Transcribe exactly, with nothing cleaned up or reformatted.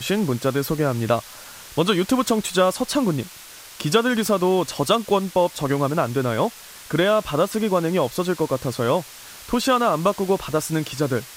주신 문자들 소개합니다. 먼저 유튜브 청취자 서창구님. 기자들 기사도 저작권법 적용하면 안 되나요? 그래야 받아쓰기 관행이 없어질 것 같아서요. 토시 하나 안 바꾸고 받아쓰는 기자들